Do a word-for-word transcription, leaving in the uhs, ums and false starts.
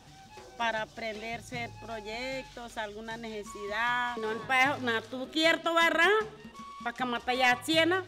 para aprender a hacer proyectos, alguna necesidad. No, para tu quieres barra, para que mataya tiena.